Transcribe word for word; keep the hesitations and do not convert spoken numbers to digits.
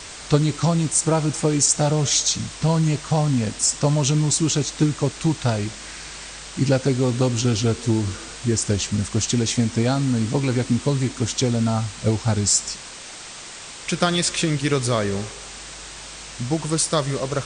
To nie koniec sprawy Twojej starości. To nie koniec. To możemy usłyszeć tylko tutaj. I dlatego dobrze, że tu jesteśmy, w Kościele Świętej Anny i w ogóle w jakimkolwiek kościele na Eucharystii. Czytanie z Księgi Rodzaju. Bóg wystawił Abrahamowi